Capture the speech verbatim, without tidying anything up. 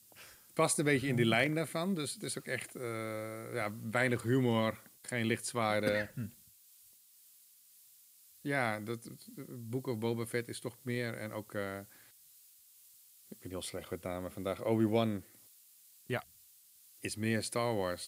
Past een beetje in die lijn daarvan. Dus het is ook echt uh, ja, weinig humor, geen lichtzware. Ja, dat, het Book of Boba Fett is toch meer. En ook, uh, ik ben heel slecht met namen vandaag, Obi-Wan. Ja. Is meer Star Wars